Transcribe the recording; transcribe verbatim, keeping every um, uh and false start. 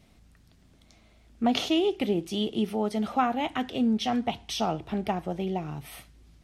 Mae lle gredu ei fod yn chwarae ag injan betrol pan gafodd ei ladd.